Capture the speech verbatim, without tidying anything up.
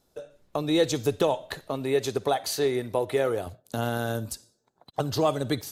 on the edge of the dock, on the edge of the Black Sea in Bulgaria, and I'm driving a big